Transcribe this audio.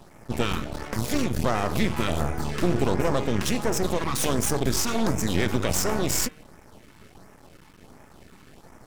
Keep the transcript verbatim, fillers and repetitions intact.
Viva a Vida, um programa com dicas e informações sobre saúde, educação e ciência.